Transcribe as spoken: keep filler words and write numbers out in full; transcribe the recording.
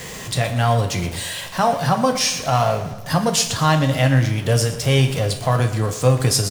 technology. How how much uh, how much time and energy does it take as part of your focus as